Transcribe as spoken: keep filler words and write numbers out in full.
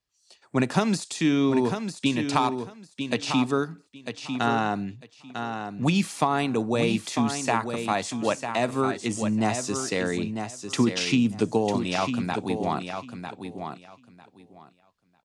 When it comes to when it comes being to a top being achiever, top, achiever um, um, we find a way to sacrifice way to whatever, sacrifice is, whatever necessary is necessary to achieve the goal and the outcome that we want.